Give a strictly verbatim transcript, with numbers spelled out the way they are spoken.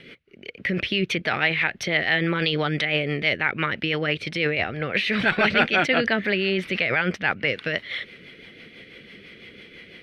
computed that I had to earn money one day, and that that might be a way to do it. I'm not sure. I think it took a couple of years to get around to that bit, but